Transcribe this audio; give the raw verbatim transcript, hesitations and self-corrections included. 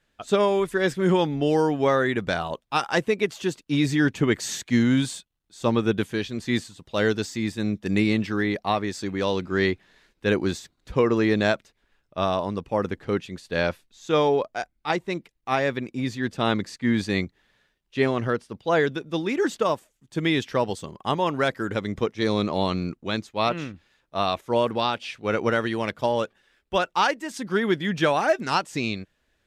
So if you're asking me who I'm more worried about, I, I think it's just easier to excuse some of the deficiencies as a player this season. The knee injury, obviously we all agree that it was totally inept uh, on the part of the coaching staff. So I, I think I have an easier time excusing Jalen Hurts, the player. The, the leader stuff, to me, is troublesome. I'm on record having put Jalen on Wentz watch, mm. uh, fraud watch, whatever you want to call it. But I disagree with you, Joe. I have not seen